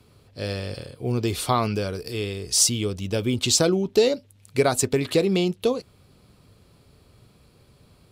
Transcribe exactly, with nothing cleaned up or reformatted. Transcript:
eh, uno dei founder e C E O di Da Vinci Salute. Grazie per il chiarimento.